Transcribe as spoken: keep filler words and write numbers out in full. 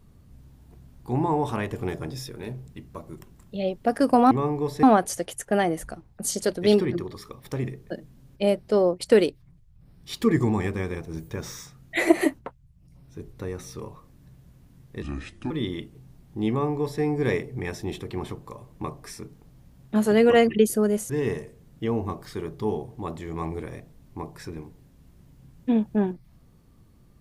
ごまんは払いたくない感じですよね、一泊。いや、一泊5万にまんごせんはちょっときつくないですか？私ちょっとえ、一人っ貧乏。てことですか？二人で？えっと、一人。一人ごまん、やだやだやだ、絶対安。絶対安わ。え、一人にまんごせんぐらい目安にしときましょうか、マックス。あ、そ一泊れぐらいが理想です。で、よんはくすると、まあじゅうまんぐらい、マックスでも。うんうん。